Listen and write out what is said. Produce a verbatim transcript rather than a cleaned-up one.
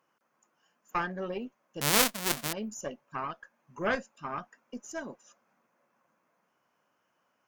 Finally, the Northwood namesake park, Grove Park, itself.